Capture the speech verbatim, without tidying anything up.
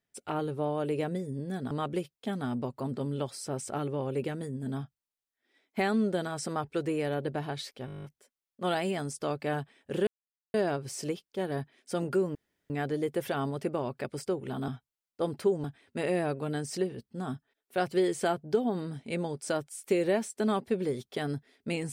allvarliga minerna, blickarna bakom de låtsas allvarliga minerna. Händerna som applåderade behärskat. Några enstaka rövslickare som gungade lite fram och tillbaka på stolarna. De tom med ögonen slutna för att visa att de, i motsats till resten av publiken, minst